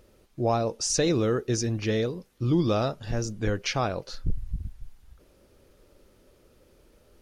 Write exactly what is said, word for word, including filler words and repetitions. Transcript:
While Sailor is in jail, Lula has their child.